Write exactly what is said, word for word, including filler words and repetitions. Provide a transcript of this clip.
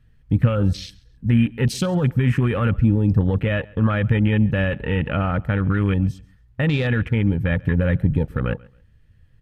because the it's so like visually unappealing to look at, in my opinion, that it uh, kind of ruins any entertainment factor that I could get from it.